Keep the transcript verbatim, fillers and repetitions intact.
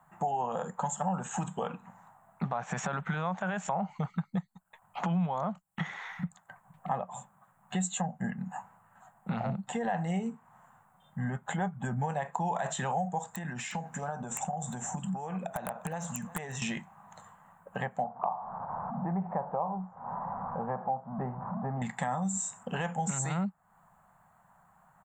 pour, euh, concernant le football. Bah, c'est ça le plus intéressant, pour moi. Alors, question un. Mm-hmm. En quelle année le club de Monaco a-t-il remporté le championnat de France de football à la place du P S G? Réponse A, deux mille quatorze. Réponse B, deux mille quinze. Réponse C, mm-hmm.